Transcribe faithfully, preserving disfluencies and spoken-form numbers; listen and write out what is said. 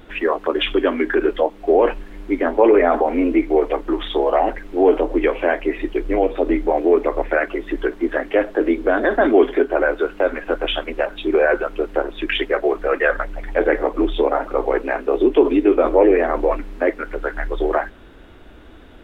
fiatal, és hogyan működött akkor. Igen, valójában mindig voltak plusz órák, voltak ugye a felkészítők nyolcadikban, voltak a felkészítők tizenkettedikben. Ez nem volt kötelező, természetesen minden szülő eldöntötte, hogy szüksége volt-e a gyermeknek ezekre a plusz órákra, vagy nem. De az utóbbi időben valójában megnőtt ezeknek az órák.